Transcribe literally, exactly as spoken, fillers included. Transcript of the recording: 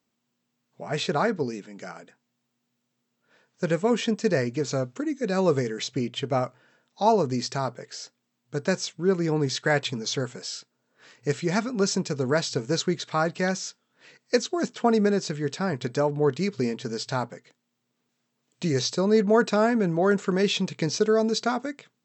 Why should I believe in God? The devotion today gives a pretty good elevator speech about all of these topics, but that's really only scratching the surface. If you haven't listened to the rest of this week's podcasts, it's worth twenty minutes of your time to delve more deeply into this topic. Do you still need more time and more information to consider on this topic?